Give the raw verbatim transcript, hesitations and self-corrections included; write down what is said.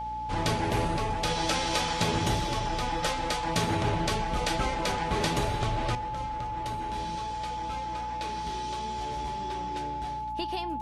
He came